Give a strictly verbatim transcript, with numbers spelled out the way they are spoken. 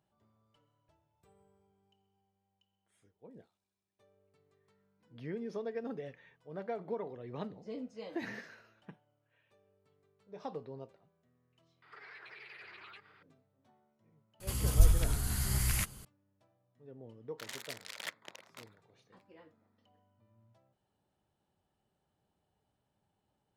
すごいな。牛乳そんだけ飲んでお腹ゴロゴロ言わんの？全然。で、肌どうなった？え、今日泣いてない？でもうどっか行っちゃったの？そう残して。諦めた。